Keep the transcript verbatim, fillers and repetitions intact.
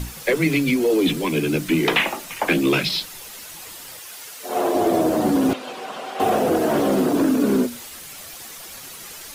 Everything you always wanted in a beer, and less.